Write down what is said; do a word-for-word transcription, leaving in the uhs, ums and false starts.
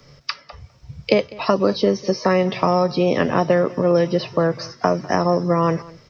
It publishes the Scientology and other religious works of L. Ron